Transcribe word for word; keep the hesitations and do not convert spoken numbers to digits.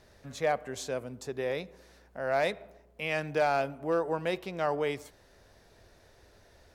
in chapter seven today, all right? And uh, we're, we're making our way through.